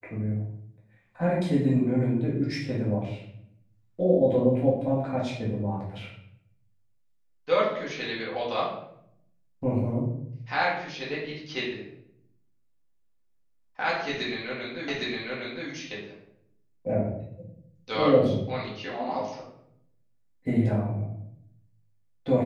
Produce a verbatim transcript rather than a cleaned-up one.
duruyor. Her kedinin önünde üç kedi var. O odada toplam kaç kedi vardır? Dört köşeli bir oda. Hı hı. Her köşede bir kedi. Her kedinin önünde, kedinin önünde üç kedi. Evet. Dört, Doğru. on iki, on altı. Değil abi. dört